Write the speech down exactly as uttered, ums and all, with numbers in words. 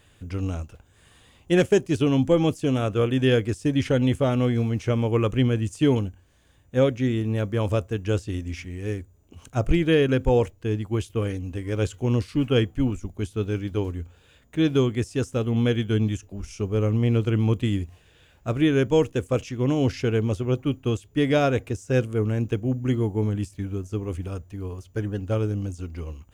giornata. In effetti sono un po' emozionato all'idea che sedici anni fa noi cominciamo con la prima edizione e oggi ne abbiamo fatte già sedici, e aprire le porte di questo ente che era sconosciuto ai più su questo territorio credo che sia stato un merito indiscusso per almeno tre motivi: aprire le porte e farci conoscere, ma soprattutto spiegare a che serve un ente pubblico come l'Istituto Zooprofilattico Sperimentale del Mezzogiorno.